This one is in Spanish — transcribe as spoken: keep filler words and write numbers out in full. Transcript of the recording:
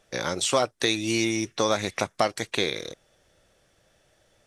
Anzoátegui, todas estas partes que